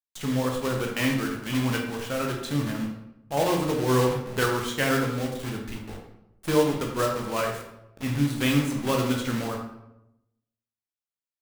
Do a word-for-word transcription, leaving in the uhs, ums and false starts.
Mister Morris would have been angered if anyone had foreshadowed it to him. All over the world there were scattered a multitude of people, filled with the breath of life, in whose veins the blood of Mister Morris